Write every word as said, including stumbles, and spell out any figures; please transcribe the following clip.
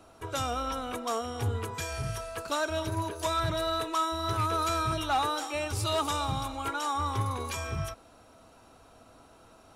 खरऊ परमा लागे सुहावना